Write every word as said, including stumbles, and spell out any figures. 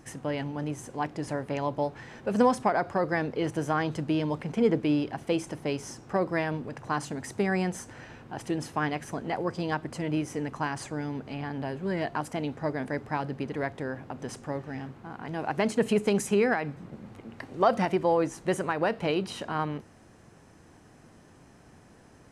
flexibility on when these electives are available. But for the most part, our program is designed to be and will continue to be a face-to-face program with classroom experience. Uh, students find excellent networking opportunities in the classroom, and uh, really an outstanding program. Very proud to be the director of this program. Uh, I know I've mentioned a few things here. I'd love to have people always visit my webpage. Um,